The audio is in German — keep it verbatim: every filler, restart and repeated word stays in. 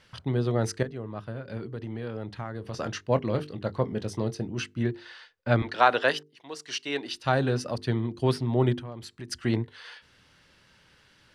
mir sogar 'n Schedule mache, äh, über die mehreren Tage, was an Sport läuft und da kommt mir das neunzehn Uhr Spiel, ähm, grade recht. Ich muss gestehen, ich teile es auf dem großen Monitor am Splitscreen